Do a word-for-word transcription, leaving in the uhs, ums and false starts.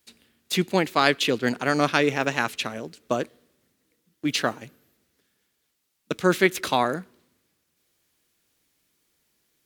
two point five children. I don't know how you have a half child, but we try. The perfect car.